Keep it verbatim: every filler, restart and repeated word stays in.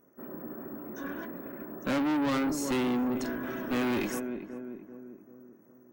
Everyone seemed very excited.